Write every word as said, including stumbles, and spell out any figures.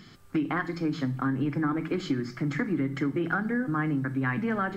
The agitation on economic issues contributed to the undermining of the ideological